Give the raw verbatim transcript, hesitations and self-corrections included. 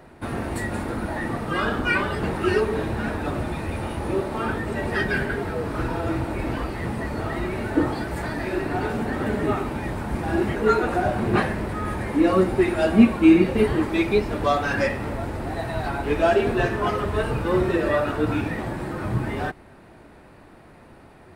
या उससे अधिक देरी से छूटने की संभावना है। ये गाड़ी प्लेटफॉर्म नंबर दो से रवाना होगी।